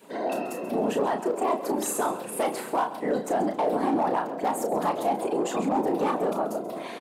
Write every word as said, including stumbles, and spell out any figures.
Bonjour à toutes et à tous. Cette fois, l'automne est vraiment là. Place aux raclettes et au changement de garde-robe.